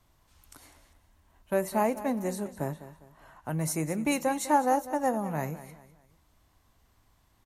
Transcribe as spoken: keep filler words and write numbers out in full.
Roedd rhaid mynd i'r swper, ond nes i ddim byd o'n siarad, meddai fy ngwraig.